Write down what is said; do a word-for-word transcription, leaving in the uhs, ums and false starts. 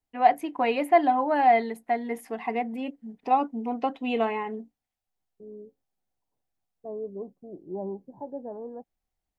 دلوقتي كويسة، اللي هو الستانلس والحاجات دي بتقعد مدة طويلة يعني. مم. طيب انتي يعني في حاجة زمان مثلا